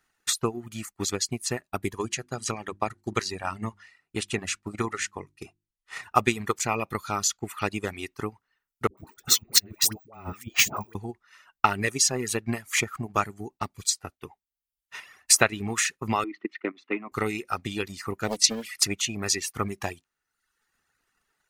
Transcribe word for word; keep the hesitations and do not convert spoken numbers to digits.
Pustovou dívku z vesnice, aby dvojčata vzala do parku brzy ráno, ještě než půjdou do školky. Aby jim dopřála procházku v chladivém jitru, dokud slunce nevystoupá výš na oblohu a nevysaje ze dne všechnu barvu a podstatu. Starý muž v maoistickém stejnokroji a bílých rukavicích cvičí mezi stromy tají.